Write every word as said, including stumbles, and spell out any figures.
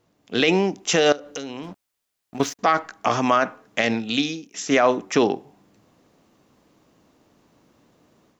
Ling Cher Eng, Mustaq Ahmad, and Lee Siew Choh.